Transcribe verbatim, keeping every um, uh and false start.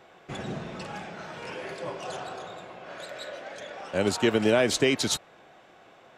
And has given the United States its